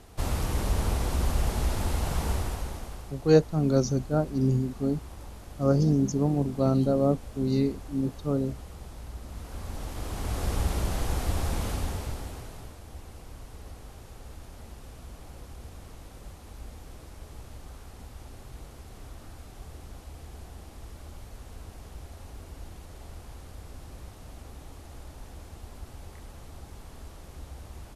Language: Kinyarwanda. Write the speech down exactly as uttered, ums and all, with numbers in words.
ubwo yatangazaga imihigo abahinzi bo mu Rwanda bakuye mu itorero